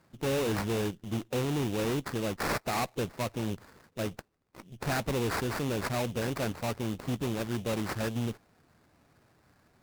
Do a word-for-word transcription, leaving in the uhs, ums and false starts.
is the the only way to like stop the fucking like capitalist system that's hell bent on fucking keeping everybody's head in the